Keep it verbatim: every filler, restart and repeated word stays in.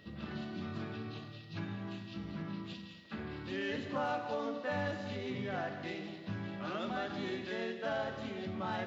Isso acontece a quem ama de verdade, mas